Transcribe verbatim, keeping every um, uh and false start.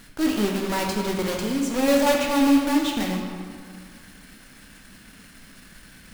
Good evening, my two divinities. Where is our charming Frenchman?